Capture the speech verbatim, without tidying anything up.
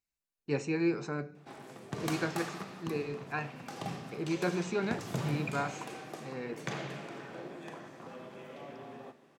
Y así, o sea, evitas, le, le, ah, evitas lesiones y vas... Eh,